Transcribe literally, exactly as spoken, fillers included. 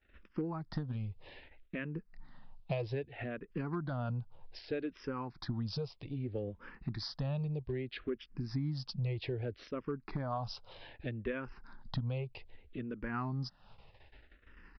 full activity, and as it had ever done, set itself to resist the evil and to stand in the breach which diseased nature had suffered chaos and death to make in the bounds.